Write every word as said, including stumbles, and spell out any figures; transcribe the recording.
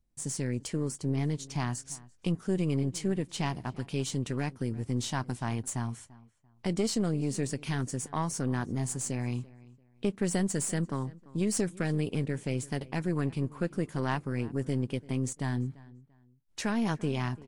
necessary tools to manage tasks, including an intuitive chat application directly within Shopify itself. Additional users' accounts is also not necessary. It presents a simple, user-friendly interface that everyone can quickly collaborate within to get things done. Try out the app,